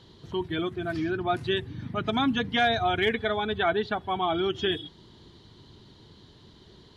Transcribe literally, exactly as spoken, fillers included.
અશોક ગેહલોત તેના નિવેદન બાદ જે તમામ જગ્યાએ રેડ કરવાને જે આદેશ આપવામાં આવ્યો છે